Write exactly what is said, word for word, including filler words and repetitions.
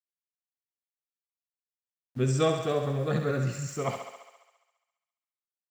بالضبط آه، فالموضوع هيبقى لذيذ الصراحة.